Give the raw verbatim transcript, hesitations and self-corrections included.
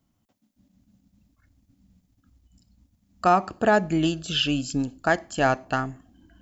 как продлить жизнь котята